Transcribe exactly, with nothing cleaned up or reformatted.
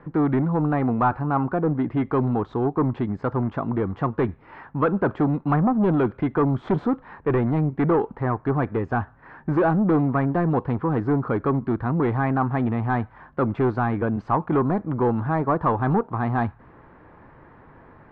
Từ đến hôm nay mùng ba tháng năm, các đơn vị thi công một số công trình giao thông trọng điểm trong tỉnh vẫn tập trung máy móc nhân lực thi công xuyên suốt để đẩy nhanh tiến độ theo kế hoạch đề ra. Dự án đường vành đai một thành phố Hải Dương khởi công từ tháng mười hai năm hai nghìn không trăm hai mươi hai, tổng chiều dài gần sáu ki lô mét gồm hai gói thầu hai mươi mốt và hai mươi hai.